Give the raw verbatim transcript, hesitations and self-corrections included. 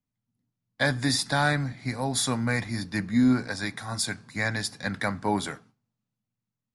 At this time he also made his debut as a concert pianist and composer.